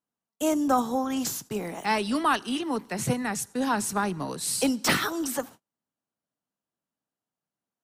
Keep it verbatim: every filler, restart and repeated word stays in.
in the Holy Spirit. Jumal ilmutas ennast pühas vaimus. In tongues of